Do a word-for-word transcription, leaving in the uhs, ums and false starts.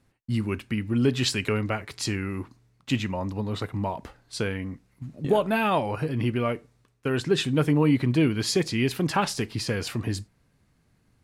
you would be religiously going back to Digimon, the one that looks like a mop, saying, what yeah. now? And he'd be like, there is literally nothing more you can do. The city is fantastic, he says from his